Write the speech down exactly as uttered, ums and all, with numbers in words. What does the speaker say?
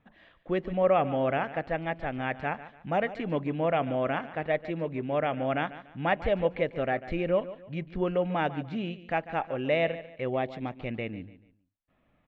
Kweth moro amora kata ng'ata ng'ata mar timo gimoro amora kata timo gimoro amora matemo ketho ratiro gi thuolo mag ji kaka oler e wach makendeni.